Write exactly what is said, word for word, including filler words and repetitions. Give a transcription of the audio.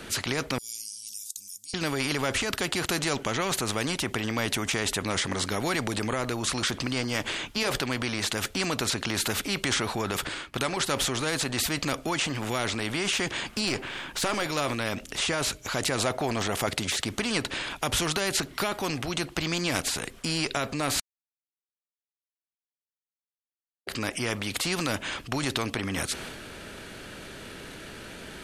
циклетного или автомобильного, или вообще от каких-то дел, пожалуйста, звоните, принимайте участие в нашем разговоре. Будем рады услышать мнение и автомобилистов, и мотоциклистов, и пешеходов, потому что обсуждаются действительно очень важные вещи. И самое главное, сейчас, хотя закон уже фактически принят, обсуждается, как он будет применяться. И от нас и объективно будет он применяться.